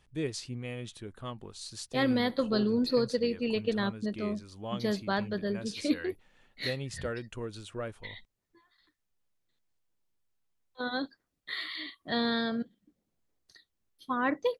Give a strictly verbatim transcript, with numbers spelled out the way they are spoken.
This he managed to accomplish, यार sustaining मैं the तो cold बलून सोच रही intensity of थी लेकिन Quintana's आपने तो gaze as long as he जज्बात deemed it बदल दिए necessary. Then he started towards his rifle. हाँ, अम, फाड़ते